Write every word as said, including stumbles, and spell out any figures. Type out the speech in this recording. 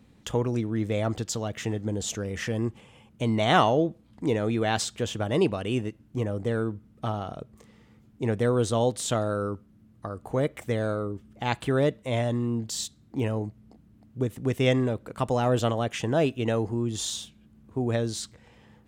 totally revamped its election administration. And now, you know, you ask just about anybody that, you know, their, uh, you know, their results are are quick, they're accurate, and, you know, with within a, a couple hours on election night, you know who's who has